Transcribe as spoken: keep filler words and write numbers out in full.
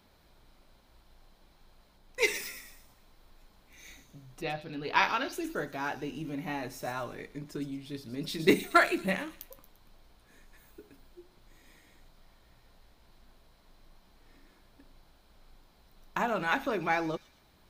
Definitely. I honestly forgot they even had salad until you just mentioned it right now. I don't know. I feel like my local